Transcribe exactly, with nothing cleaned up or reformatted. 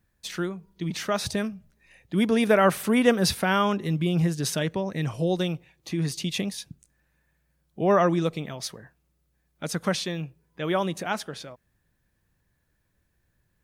It's true. Do we trust him? Do we believe that our freedom is found in being his disciple, in holding to his teachings? Or are we looking elsewhere? That's a question that we all need to ask ourselves.